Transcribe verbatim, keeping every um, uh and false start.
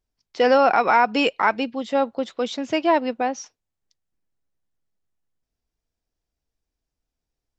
चलो अब आप भी आप भी पूछो, अब कुछ क्वेश्चन है क्या आपके पास?